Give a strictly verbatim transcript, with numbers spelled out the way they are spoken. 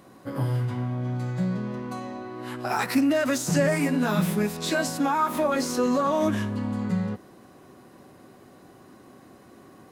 I could never say enough with just my voice alone.